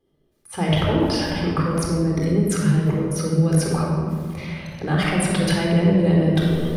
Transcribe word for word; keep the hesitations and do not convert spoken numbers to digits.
Zeitpunkt, einen kurzen Moment innezuhalten und zur Ruhe zu kommen. Danach kannst du total gerne wieder in der